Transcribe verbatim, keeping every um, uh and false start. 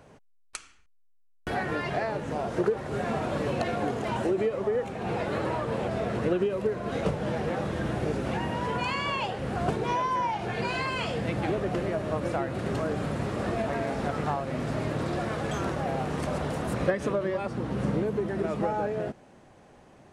Ass off. Okay. Olivia, over here. Olivia, over here. Thank you. Oh, sorry. Happy holidays. Thanks, Olivia. Last one. Olivia,